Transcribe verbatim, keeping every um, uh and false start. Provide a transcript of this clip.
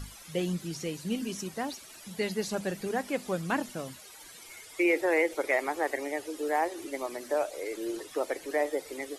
veintiséis mil visitas desde su apertura, que fue en marzo. Sí, eso es, porque además la Térmica Cultural, de momento, el, su apertura es de fines de